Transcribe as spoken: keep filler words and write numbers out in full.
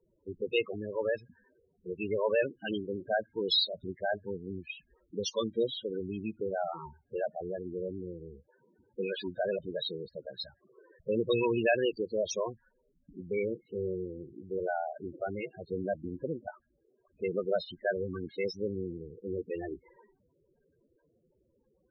el P P com el govern, l'equip de govern, han intentat pues, aplicar pues, uns descomptes sobre l'I B I per a, per a pal·liar el govern del, del resultat de l'aplicació d'aquesta taxa. Però no podem oblidar de que tot això ve eh, de la infame Agenda vint trenta, que és el que va ficar de manifest en el, en el plenari.